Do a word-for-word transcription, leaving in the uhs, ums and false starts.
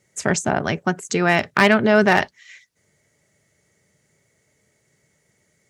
versa. Like, let's do it. I don't know that